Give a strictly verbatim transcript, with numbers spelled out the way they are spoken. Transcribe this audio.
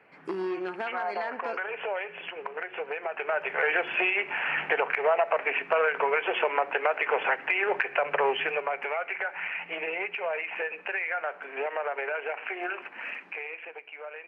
Y nos da un adelanto. El Congreso es un Congreso de matemáticos. Ellos sí, de los que van a participar del Congreso son matemáticos activos que están produciendo matemáticas y de hecho ahí se entrega la que se llama la medalla Fields, que es el equivalente